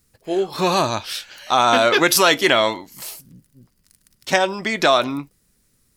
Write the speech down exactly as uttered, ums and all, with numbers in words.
uh, which, like, you know, can be done